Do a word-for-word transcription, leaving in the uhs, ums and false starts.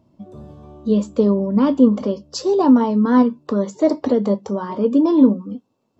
Este una dintre cele mai mari păsări prădătoare din lume.